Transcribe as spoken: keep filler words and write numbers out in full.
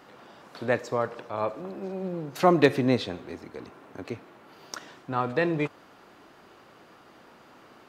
So that's what uh, from definition basically. Okay. Now then we